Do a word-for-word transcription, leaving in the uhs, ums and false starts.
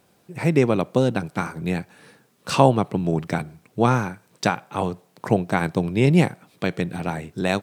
ให้ developer ต่างๆเนี่ยเข้ามาประมูลกันว่าจะเอาโครงการตรงนี้เนี่ยไปเป็นอะไรแล้ว